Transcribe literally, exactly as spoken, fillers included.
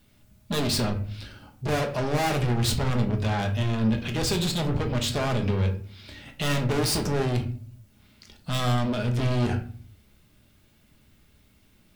Maybe so. But a lot of you responded with that, and I guess I just never put much thought into it. And basically, um, the